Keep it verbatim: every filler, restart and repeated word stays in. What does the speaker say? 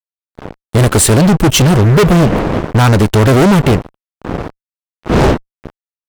எனக்கு சிலந்தி பூச்சினா ரொம்ப பயம். நான் அதை தொடவே மாட்டேன்.